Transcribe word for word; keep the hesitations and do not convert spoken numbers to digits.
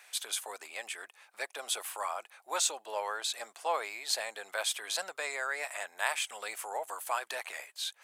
Justice for the injured, victims of fraud, whistleblowers, employees, and investors in the Bay Area and nationally for over five decades.